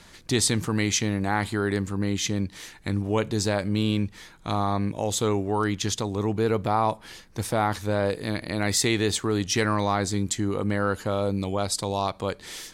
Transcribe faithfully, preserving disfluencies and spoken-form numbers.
disinformation and accurate information, and what does that mean? Um, also worry just a little bit about the fact that, and, and I say this really generalizing to America and the West a lot, but